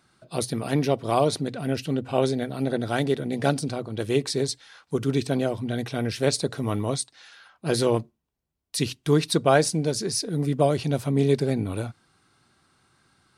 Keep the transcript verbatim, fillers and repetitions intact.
aus dem einen Job raus, mit einer Stunde Pause in den anderen reingeht und den ganzen Tag unterwegs ist, wo du dich dann ja auch um deine kleine Schwester kümmern musst. Also sich durchzubeißen, das ist irgendwie bei euch in der Familie drin, oder?